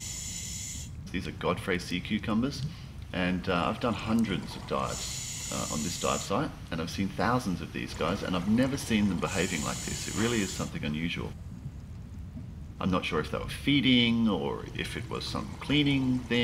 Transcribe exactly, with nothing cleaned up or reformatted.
These are Godfrey sea cucumbers, and uh, I've done hundreds of dives uh, on this dive site, and I've seen thousands of these guys, and I've never seen them behaving like this. It really is something unusual. I'm not sure if they were feeding or if it was some cleaning thing.